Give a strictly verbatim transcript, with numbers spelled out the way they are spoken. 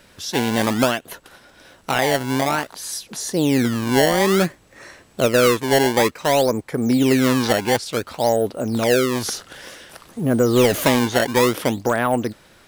seen in a month. I have not seen one of those little, they call them chameleons, I guess they're called anoles. You know, those little things that go from brown to